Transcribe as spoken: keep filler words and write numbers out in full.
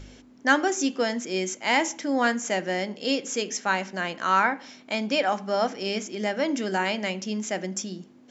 Number sequence is S two one seven eight six five nine R and date of birth is eleven July nineteen seventy